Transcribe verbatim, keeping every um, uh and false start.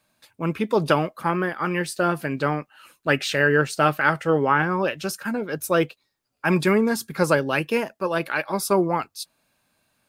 when people don't comment on your stuff and don't like share your stuff after a while, it just kind of, it's like, I'm doing this because I like it, but like, I also want